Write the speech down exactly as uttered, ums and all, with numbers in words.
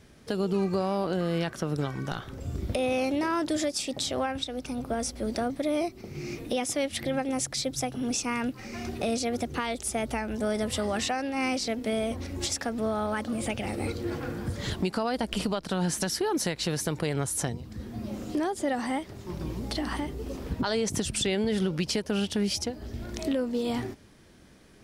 Tego długo, jak to wygląda? No, dużo ćwiczyłam, żeby ten głos był dobry. Ja sobie przygrywam na skrzypcach, musiałam, żeby te palce tam były dobrze ułożone, żeby wszystko było ładnie zagrane. Mikołaj taki chyba trochę stresujący, jak się występuje na scenie. No, trochę, trochę. Ale jest też przyjemność, lubicie to rzeczywiście? Lubię.